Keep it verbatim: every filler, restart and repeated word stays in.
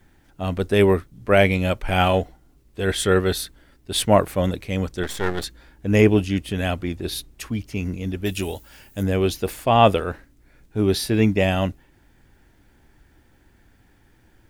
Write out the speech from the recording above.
uh, but they were bragging up how their service, the smartphone that came with their service, enabled you to now be this tweeting individual. And there was the father who was sitting down